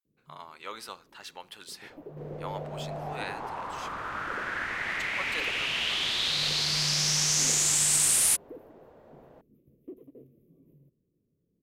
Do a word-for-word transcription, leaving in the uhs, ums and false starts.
어, 여기서 다시 멈춰주세요. 영화 보신 후에 들어주시고 첫 번째 내용.